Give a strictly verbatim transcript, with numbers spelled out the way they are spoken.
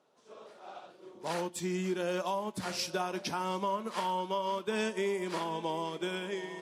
با تیر آتش در کمان آماده ایم آماده ایم